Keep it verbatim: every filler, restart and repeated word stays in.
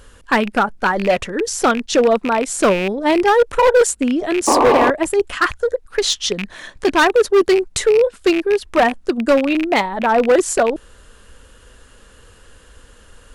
I got thy letter, Sancho of my soul, and I promise thee and swear as a Catholic Christian that I was within two fingers' breadth of going mad, I was so